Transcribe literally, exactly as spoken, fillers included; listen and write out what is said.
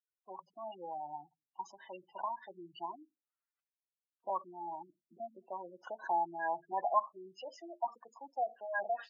volgens mij, uh, als er geen vragen meer zijn, dan uh, denk ik dat we terug gaan uh, naar de algemene sessie. Als ik het goed heb, uh, rechts